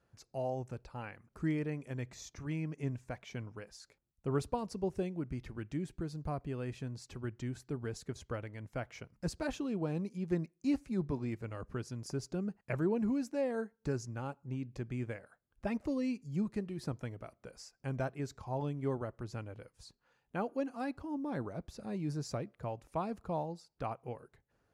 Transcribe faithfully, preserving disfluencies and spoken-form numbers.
all the time, creating an extreme infection risk. The responsible thing would be to reduce prison populations to reduce the risk of spreading infection, especially when, even if you believe in our prison system, everyone who is there does not need to be there. Thankfully, you can do something about this, and that is calling your representatives. Now, when I call my reps, I use a site called five calls dot org.